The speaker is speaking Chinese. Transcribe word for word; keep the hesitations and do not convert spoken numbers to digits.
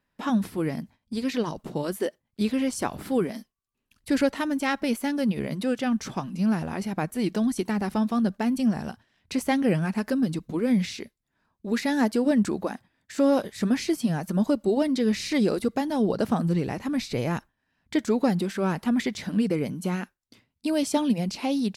胖妇人，一个是老婆子，一个是小妇人。就说他们家被三个女人就这样闯进来了，而且把自己东西大大方方的搬进来了。这三个人啊，他根本就不认识。吴山啊就问主管说，什么事情啊，怎么会不问这个事由就搬到我的房子里来，他们谁啊？这主管就说啊，他们是城里的人家，因为乡里面差役